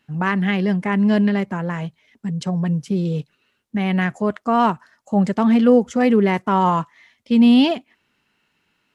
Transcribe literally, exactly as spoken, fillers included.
ทางบ้านให้เรื่องการเงินอะไรต่ออะไรบัญชงบัญชีในอนาคตก็คงจะต้องให้ลูกช่วยดูแลต่อทีนี้